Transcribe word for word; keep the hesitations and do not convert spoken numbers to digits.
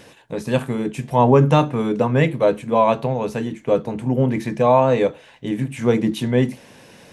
Euh, c'est-à-dire que tu te prends un one-tap euh, d'un mec, bah, tu dois attendre, ça y est, tu dois attendre tout le round, et cetera. Et, euh, et vu que tu joues avec des teammates